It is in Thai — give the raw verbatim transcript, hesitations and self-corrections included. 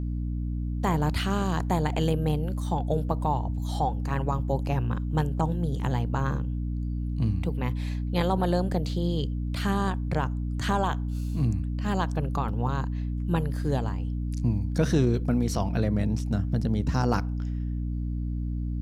แต่ละท่าแต่ละ element ขององค์ประกอบของการวางโปรแกรมอ่ะมันต้องมีอะไรบ้างถูกไหมงั้นเรามาเริ่มกันที่ท่าหลักท่าหลักท่าหลักกันก่อนว่ามันคืออะไรก็คือมันมีสอง element นะมันจะมีท่าหลัก